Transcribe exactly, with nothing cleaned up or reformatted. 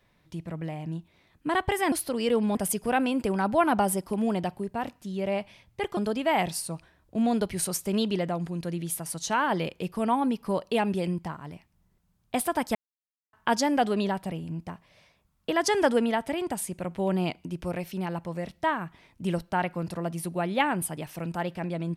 i problemi, ma rappresenta costruire un mondo sicuramente una buona base comune da cui partire per un mondo diverso, un mondo più sostenibile da un punto di vista sociale, economico e ambientale. È stata chiamata Agenda duemilatrenta e l'Agenda duemilatrenta si propone di porre fine alla povertà, di lottare contro la disuguaglianza, di affrontare i cambiamenti